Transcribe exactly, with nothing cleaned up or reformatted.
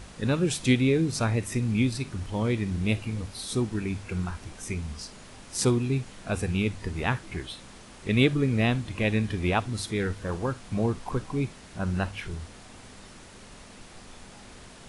In other studios I had seen music employed in the making of soberly dramatic scenes, solely as an aid to the actors, enabling them to get into the atmosphere of their work more quickly and naturally.